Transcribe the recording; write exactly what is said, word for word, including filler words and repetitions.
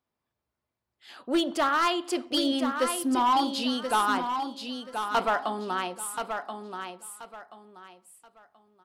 We die to be the small G God of our own lives, of our own lives, of our own lives, of our own lives.